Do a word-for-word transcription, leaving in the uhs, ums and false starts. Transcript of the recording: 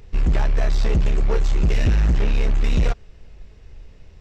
Got that shit, nigga, what you need? Me and D